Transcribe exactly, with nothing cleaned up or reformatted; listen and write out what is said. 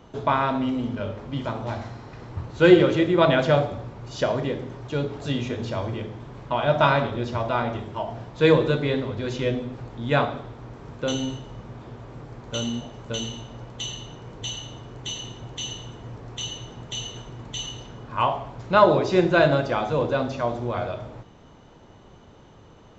八毫米的立方块，所以有些地方你要敲小一点，就自己选小一点，好，要大一点就敲大一点，好，所以我这边我就先一样，噔噔噔，好，那我现在呢，假设我这样敲出来了。